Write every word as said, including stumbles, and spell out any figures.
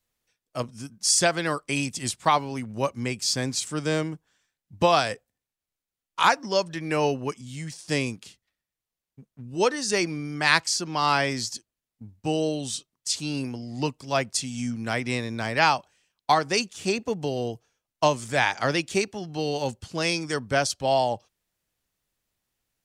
Uh, seven or eight is probably what makes sense for them. But I'd love to know what you think. What does a maximized Bulls team look like to you night in and night out? Are they capable of that? Are they capable of playing their best ball